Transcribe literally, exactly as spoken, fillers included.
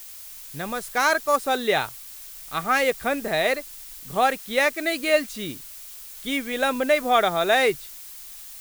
नमस्कार कौसल्या, अहाँ एखन धरि घर किएक नहि गेल छी? की विलम्ब नहि भऽ रहल अछि?